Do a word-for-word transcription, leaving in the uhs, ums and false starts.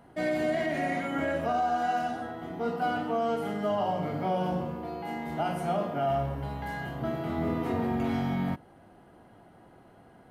But that wasn't long ago, that's not now.